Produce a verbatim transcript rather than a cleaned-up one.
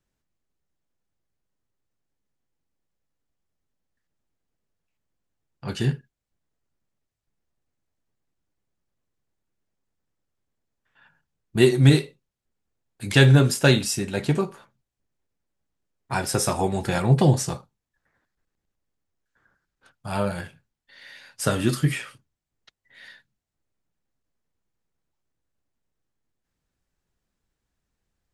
Ok. Mais, mais Gangnam Style, c'est de la K-pop. Ah, ça, ça remontait à longtemps, ça. Ah ouais. C'est un vieux truc.